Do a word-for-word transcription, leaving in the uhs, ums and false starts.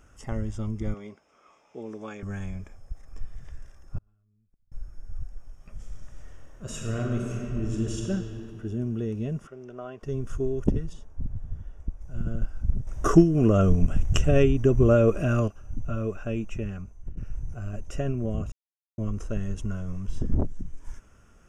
carries on going all the way around. A ceramic resistor, presumably again from the nineteen forties. Uh, Coulomb, K O O L O H M, uh, ten watt, one thousand ohms.